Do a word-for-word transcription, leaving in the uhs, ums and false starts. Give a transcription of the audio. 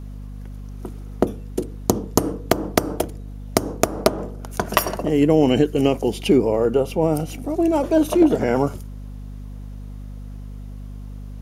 Yeah, you don't want to hit the knuckles too hard. That's why it's probably not best to use a hammer.